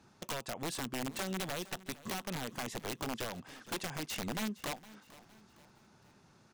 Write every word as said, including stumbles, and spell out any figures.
個集會上邊將一位特別嘉賓係介紹俾公眾，佢就係前英國